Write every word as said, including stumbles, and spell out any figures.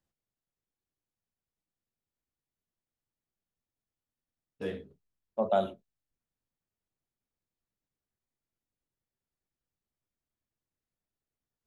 Sí, total.